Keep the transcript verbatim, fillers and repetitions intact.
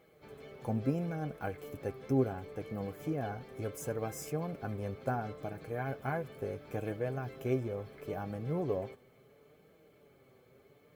Combinan arquitectura, tecnología y observación ambiental para crear arte que revela aquello que a menudo